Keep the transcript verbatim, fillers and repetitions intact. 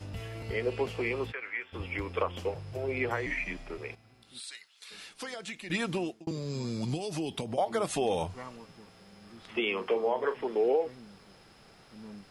E ainda possuímos serviços de ultrassom e raio-x também. Sim. Foi adquirido um novo tomógrafo? Sim, um tomógrafo novo.